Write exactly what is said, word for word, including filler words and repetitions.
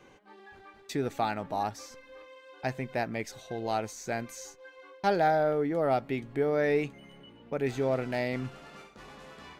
to the final boss. I think that makes a whole lot of sense. Hello, you're a big boy. What is your name?